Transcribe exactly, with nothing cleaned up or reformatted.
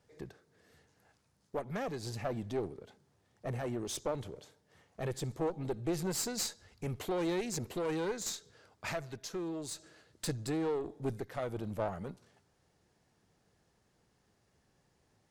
What matters is how you deal with it and how you respond to it. And it's important that businesses, employees, employers have the tools to deal with the COVID environment